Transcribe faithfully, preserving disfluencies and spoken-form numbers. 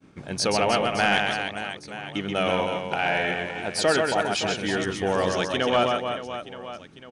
And so when I went with Mac, even though I had started Fly Fishing a few years before, I was like, you know what?